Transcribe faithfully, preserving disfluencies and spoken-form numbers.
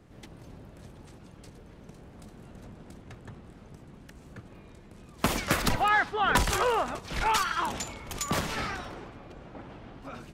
Firefly!